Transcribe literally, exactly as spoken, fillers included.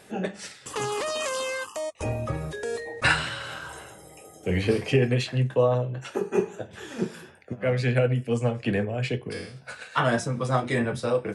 Takže jaký je dnešní plán? Koukám, že žádný poznámky nemáš, jako je. Ano, já jsem poznámky nenapsal.